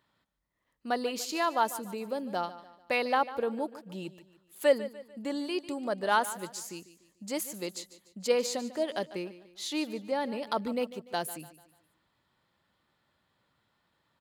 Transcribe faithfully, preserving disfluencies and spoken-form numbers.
Malaysia Vasudevan ਦਾ ਪਹਿਲਾ ਪ੍ਰਮੁੱਖ ਗੀਤ ਫ਼ਿਲਮ ਦਿੱਲੀ ਟੂ ਮਦਰਾਸ ਵਿੱਚ ਸੀ, ਜਿਸ ਵਿੱਚ ਜੈਸ਼ੰਕਰ ਅਤੇ ਸ਼੍ਰੀਵਿਦਿਆ ਨੇ ਅਭਿਨੈ ਕੀਤਾ ਸੀ।